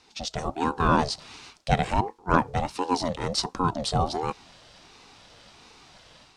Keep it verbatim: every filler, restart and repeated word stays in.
Just to help you girls get ahead, write better figures, and, and support themselves in it.